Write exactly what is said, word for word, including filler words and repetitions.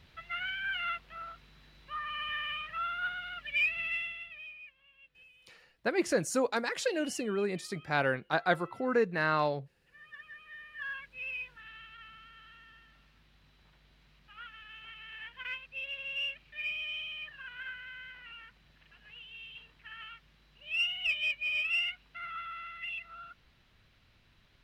That makes sense. So I'm actually noticing a really interesting pattern. I, I've recorded now.